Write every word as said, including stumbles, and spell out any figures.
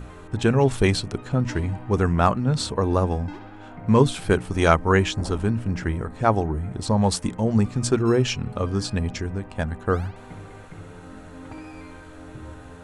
The general face of the country, whether mountainous or level, most fit for the operations of infantry or cavalry, is almost the only consideration of this nature that can occur.